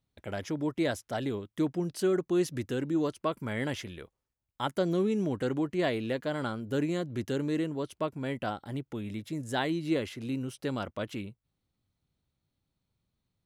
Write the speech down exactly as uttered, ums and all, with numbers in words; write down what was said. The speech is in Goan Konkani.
लांकडाच्यो बोटी आसताल्यो त्यो पूण चड पयस भितरबी वचपाक मेळनाशिल्ल्यो. आतां नवीन मोटर बोटी आयिल्ल्या कारणान दर्यांत भितर मेरेन वचपाक मेळटा आनी पयलींची जाळी जी आशिल्ली नुस्तें मारपाची